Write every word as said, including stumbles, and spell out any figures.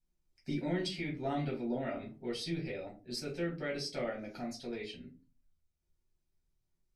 The orange-hued Lambda Velorum, or Suhail, is the third brightest star in the constellation.